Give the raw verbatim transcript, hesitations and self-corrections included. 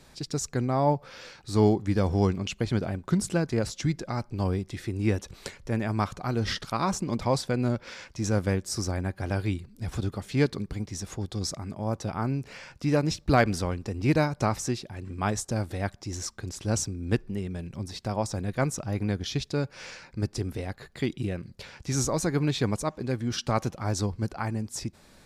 sich das genau so wiederholen und spreche mit einem Künstler, der Street Art neu definiert. Denn er macht alle Straßen und Hauswände dieser Welt zu seiner Galerie. Er fotografiert und bringt diese Fotos an Orte an, die da nicht bleiben sollen. Denn jeder darf sich ein Meisterwerk dieses Künstlers mitnehmen und sich daraus eine ganz eigene Geschichte mit dem Werk kreieren. Dieses außergewöhnliche What's Up-Interview startet also mit einem Zitat